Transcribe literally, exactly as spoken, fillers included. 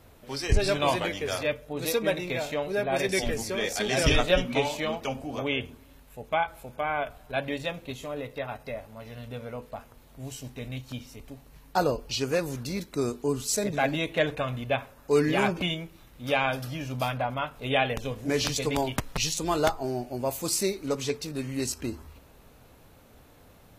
Posez deux questions. Vous avez posé deux questions. La deuxième question, oui, faut pas, faut pas. La deuxième question, elle est terre à terre. Moi, je ne développe pas. Vous soutenez qui, c'est tout. Alors, je vais vous dire que au sein de... C'est-à-dire quel candidat? Il y a Ping, il y a Guizou Bandama et il y a les autres. Vous Mais justement, justement là, on, on va fausser l'objectif de l'U S P.